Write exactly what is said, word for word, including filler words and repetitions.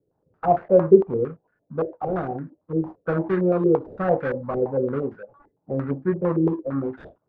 After decay, the ion is continually excited by the laser and repeatedly emits